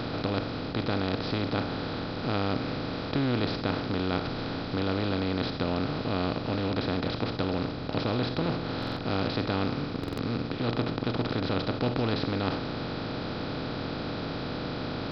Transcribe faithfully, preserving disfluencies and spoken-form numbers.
ole pitäneet siitä ää, tyylistä, millä, millä Ville Niinistö on, ää, on julkiseen keskusteluun osallistunut. Ää, sitä on, jotkut, jotkut kritisoivat sitä populismina.